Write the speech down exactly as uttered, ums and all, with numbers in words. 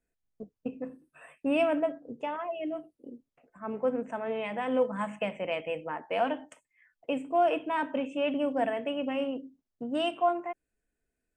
ये मतलब क्या ये लोग, हमको तो समझ नहीं आता लोग हंस कैसे रहे थे इस बात पे, और इसको इतना अप्रिशिएट क्यों कर रहे थे कि भाई ये कौन सा